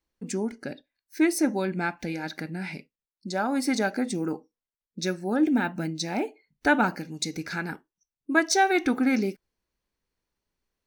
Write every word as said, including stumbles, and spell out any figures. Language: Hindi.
जोड़कर फिर से वर्ल्ड मैप तैयार करना है। जाओ इसे जाकर जोड़ो। जब वर्ल्ड मैप बन जाए तब आकर मुझे दिखाना। बच्चा वे टुकड़े ले